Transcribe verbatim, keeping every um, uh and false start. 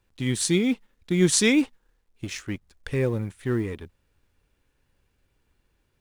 Do you see? Do you see?" he shrieked, pale and infuriated.